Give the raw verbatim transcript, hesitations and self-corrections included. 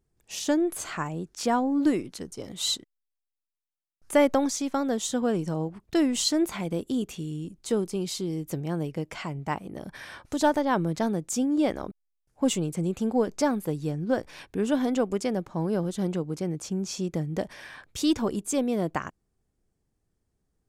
身材焦虑这件事。在东西方的社会里头，对于身材的议题究竟是怎么样的一个看待呢？不知道大家有没有这样的经验哦？或许你曾经听过这样子的言论，比如说很久不见的朋友或是很久不见的亲戚等等，劈头一见面的打